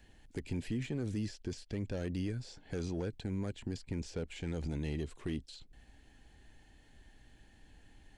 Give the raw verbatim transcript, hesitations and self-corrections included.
The confusion of these distinct ideas has led to much misconception of the native creeds.